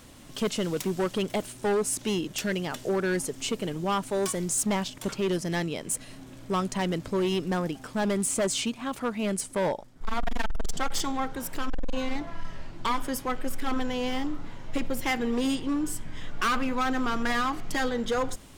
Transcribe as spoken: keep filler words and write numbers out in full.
Kitchen would be working at full speed, churning out orders of chicken and waffles and smashed potatoes and onions. Longtime employee Melody Clemens says she'd have her hands full. I would have construction workers coming in, office workers coming in, people's having meetings. I'll be running my mouth, telling jokes.